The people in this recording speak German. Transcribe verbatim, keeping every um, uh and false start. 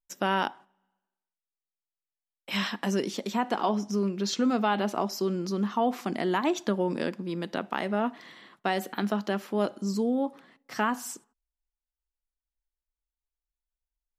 es war, ja, also ich, ich hatte auch so, das Schlimme war, dass auch so ein, so ein Hauch von Erleichterung irgendwie mit dabei war, weil es einfach davor so krass